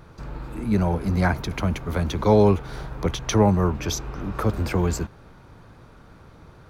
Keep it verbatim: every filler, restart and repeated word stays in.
you know, in the act of trying to prevent a goal, but Tyrone were just cutting through as it